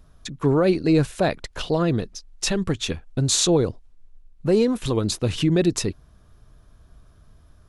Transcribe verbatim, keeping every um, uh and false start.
greatly affect climate, temperature, and soil. They influence the humidity,